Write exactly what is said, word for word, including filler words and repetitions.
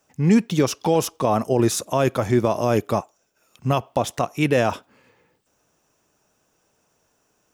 nyt jos koskaan olisi aika hyvä aika nappasta idea